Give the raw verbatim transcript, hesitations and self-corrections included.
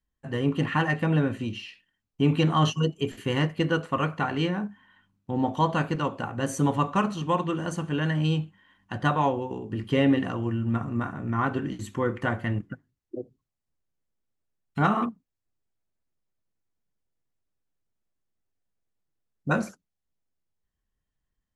ده يمكن حلقة كاملة مفيش. يمكن اه شوية افيهات كده اتفرجت عليها ومقاطع كده وبتاع، بس ما فكرتش برضو للأسف اللي انا ايه اتابعه بالكامل او الم- م- ميعاد الاسبوع بتاع كان. اه بس